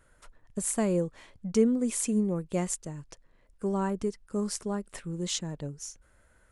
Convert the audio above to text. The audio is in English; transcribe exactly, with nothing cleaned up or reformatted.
A sail, dimly seen or guessed at, glided ghost-like through the shadows.